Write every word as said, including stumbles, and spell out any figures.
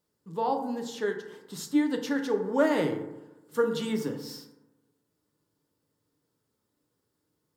involved in this church to steer the church away from Jesus.